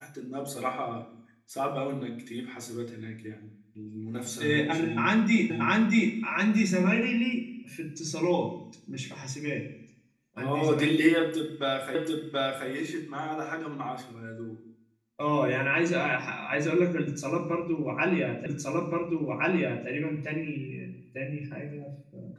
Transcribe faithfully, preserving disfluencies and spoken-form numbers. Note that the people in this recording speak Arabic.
تحت إنها بصراحة صعب أوي إنك تجيب حاسبات هناك يعني، المنافسة آه، انا عشان عندي عندي عندي زمايلي في اتصالات مش في حاسبات. عندي اه دي اللي زمايلي. هي بتبقى خي... بتبقى خيشت معايا على حاجة من عشرة يا دوب. اه يعني عايز أ- عايز اقول لك الاتصالات برضو عاليه، الاتصالات برضو عاليه تقريبا تاني تاني حاجه